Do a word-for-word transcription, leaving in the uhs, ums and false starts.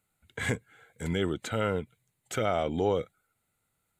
and they returned to our Lord